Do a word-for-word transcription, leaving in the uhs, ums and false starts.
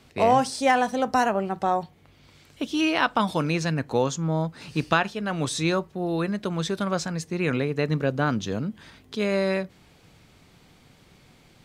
Όχι, αλλά θέλω πάρα πολύ να πάω. Εκεί απαγχωνίζανε κόσμο. Υπάρχει ένα μουσείο που είναι το Μουσείο των Βασανιστήριων, λέγεται Edinburgh Dungeon και